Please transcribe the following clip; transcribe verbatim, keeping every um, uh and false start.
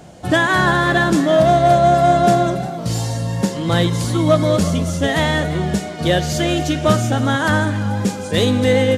Dar amor, mas o amor sincero que a gente possa amar sem medo.